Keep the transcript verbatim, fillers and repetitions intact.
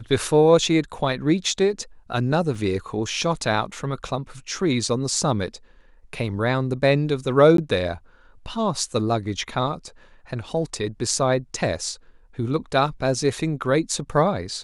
Before she had quite reached it, another vehicle shot out from a clump of trees on the summit, came round the bend of the road there, passed the luggage cart, and halted beside Tess, who looked up as if in great surprise.